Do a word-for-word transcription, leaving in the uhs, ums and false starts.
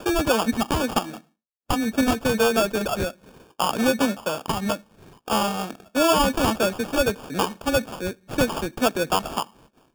那么在网球二上呢，他们听到最多的就叫做啊约顿的阿闷啊，因为这两首是歌的词嘛，它的词确实特别的好。